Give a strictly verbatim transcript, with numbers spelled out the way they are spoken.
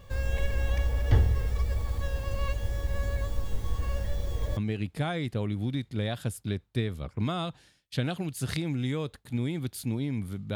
האמריקאית, ההוליוודית ליחס לטבע. כלומר, שאנחנו צריכים להיות כנועים וצנועים